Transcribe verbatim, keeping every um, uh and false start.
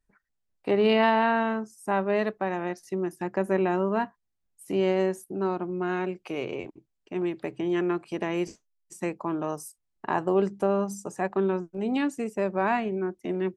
Quería saber para ver si me sacas de la duda si es normal que, que mi pequeña no quiera irse con los adultos, o sea, con los niños y se va y no tiene